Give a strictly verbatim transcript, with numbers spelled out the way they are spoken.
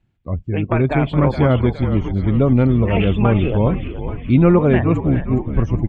Όχι, δεν έτσι έχει σημασία αν δεν εξηγήσουμε. Δηλώνουν ένα λογαριασμό λοιπόν. Είναι ο λογαριασμός που προσωπικά